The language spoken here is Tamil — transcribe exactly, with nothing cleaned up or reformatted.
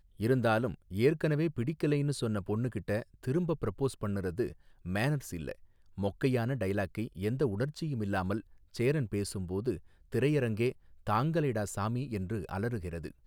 இருந்தாலும் ஏற்கனவே பிடிக்கலைன்னு சொன்ன பொண்ணுகிட்ட திரும்ப ப்ரப்போஸ் பண்ணுறது மேனர்ஸ் இல்ல மொக்கையான டயலாக்கை எந்த உணர்ச்சியுமில்லாமல் சேரன் பேசும்போது திரையரங்கே தாங்கலைடா சாமி என்று அலறுகிறது.